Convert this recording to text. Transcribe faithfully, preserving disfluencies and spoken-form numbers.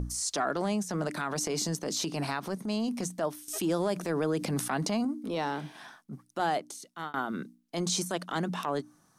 startling, some of the conversations that she can have with me, because they'll feel like they're really confronting. Yeah. But, um, and she's like unapologetic